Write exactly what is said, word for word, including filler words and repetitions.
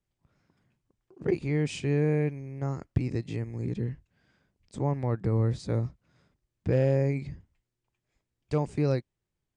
Right here should not be the gym leader. It's one more door, so bag. Don't feel like